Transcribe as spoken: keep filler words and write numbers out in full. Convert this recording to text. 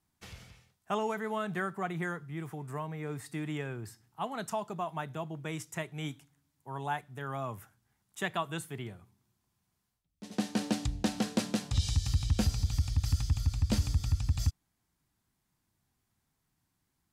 Hello everyone, Derek Roddy here at beautiful Dromeo Studios. I want to talk about my double bass technique, or lack thereof. Check out this video.